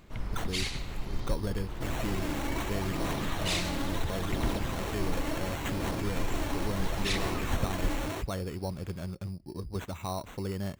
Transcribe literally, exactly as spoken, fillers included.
We've got rid of a few things um, players that wanted to do it, uh, but weren't really the style of player that he wanted and, and, and was the heart fully in it.